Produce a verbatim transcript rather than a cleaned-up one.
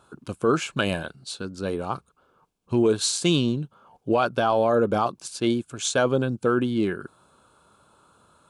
the first man, said Zadok, who has seen what thou art about to see for seven and thirty years.